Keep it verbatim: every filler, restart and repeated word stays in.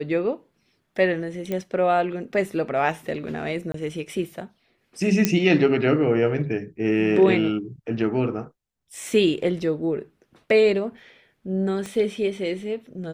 yogo, pero no sé si has probado algún, pues lo probaste alguna vez, no sé si exista. Sí, sí, sí, el yogo yogo, obviamente. Eh, Bueno, el, el yogur, ¿no? sí, el yogur, pero no sé si es ese, no